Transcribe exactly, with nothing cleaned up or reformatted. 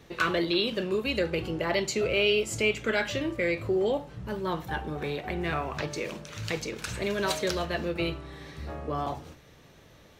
Amélie, the movie, they're making that into a stage production. Very cool. I love that movie. I know, I do. I do. Does anyone else here love that movie? Well,